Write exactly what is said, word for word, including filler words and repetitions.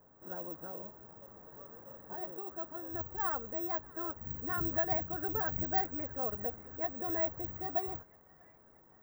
Brawo, brawo. Ale słucha pan naprawdę, jak to nam daleko, zobaczy, weźmie torbę, jak do Lesy trzeba jeszcze